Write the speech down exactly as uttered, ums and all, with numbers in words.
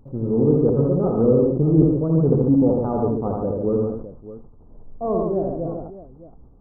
A little bit different, but not really. Can you explain to the people how this podcast works? Oh, yeah, yeah.